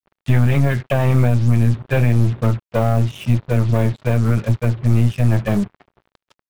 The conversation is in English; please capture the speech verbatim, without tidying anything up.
During her time as minister in Baghdad, she survived several assassination attempts.